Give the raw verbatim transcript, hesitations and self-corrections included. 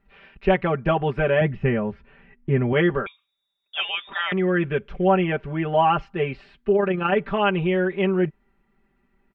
Check out Double Z Egg Sales in Weyburn. January the twentieth, we lost a sporting icon here in Regina.